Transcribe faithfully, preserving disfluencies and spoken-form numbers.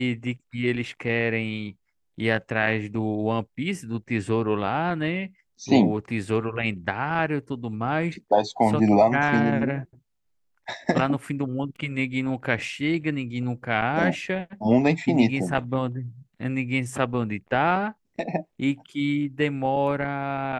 e de que eles querem ir atrás do One Piece, do tesouro lá, né? Sim, O tesouro lendário e tudo mais. que tá Só escondido que, lá no fim do mundo. cara, lá no fim do mundo que ninguém nunca chega, ninguém nunca É, acha, o mundo é que ninguém infinito, né? sabe onde, ninguém sabe onde tá, e que demora